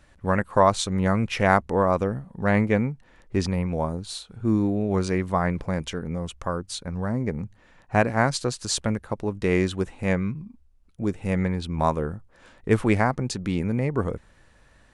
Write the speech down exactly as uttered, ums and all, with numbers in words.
run across some young chap or other, Rangan, his name was, who was a vine planter in those parts, and Rangan had asked us to spend a couple of days with him, with him and his mother, if we happened to be in the neighborhood.